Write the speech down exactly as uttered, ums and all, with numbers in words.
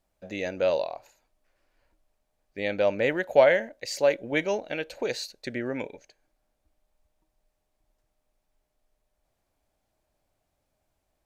the end bell off. The end bell may require a slight wiggle and a twist to be removed.